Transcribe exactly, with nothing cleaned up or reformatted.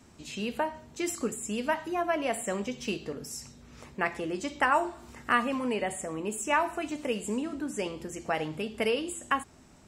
auditiva, discursiva e avaliação de títulos. Naquele edital, a remuneração inicial foi de três mil duzentos e quarenta e três reais